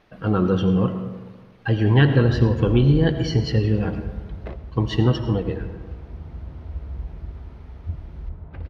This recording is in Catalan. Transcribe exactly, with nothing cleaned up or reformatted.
en el deshonor, allunyat de la seva família i sense ajudar-lo, com si no es coneguera.